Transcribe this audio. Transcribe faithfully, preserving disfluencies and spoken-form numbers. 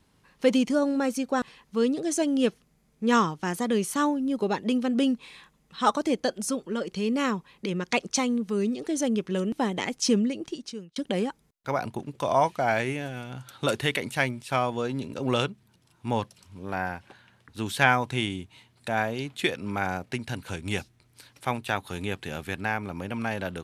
Vậy thì thưa ông Mai Duy Quang, với những cái doanh nghiệp nhỏ và ra đời sau như của bạn Đinh Văn Binh, họ có thể tận dụng lợi thế nào để mà cạnh tranh với những cái doanh nghiệp lớn và đã chiếm lĩnh thị trường trước đấy ạ? Các bạn cũng có cái lợi thế cạnh tranh so với những ông lớn. Một là dù sao thì cái chuyện mà tinh thần khởi nghiệp, phong trào khởi nghiệp thì ở Việt Nam là mấy năm nay là được